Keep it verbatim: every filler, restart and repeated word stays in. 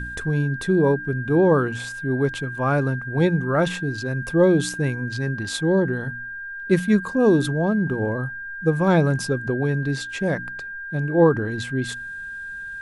between two open doors through which a violent wind rushes and throws things in disorder. If you close one door, the violence of the wind is checked and order is restored.